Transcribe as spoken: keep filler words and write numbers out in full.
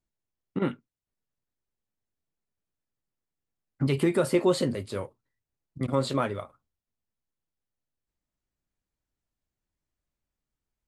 うん。で、教育は成功してんだ、一応。日本史周りは。